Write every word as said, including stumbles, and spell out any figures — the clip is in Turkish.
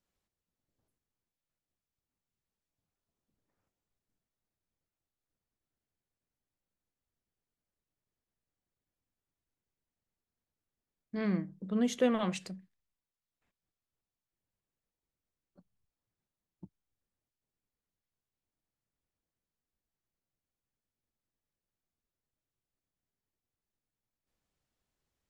Hmm, bunu hiç duymamıştım.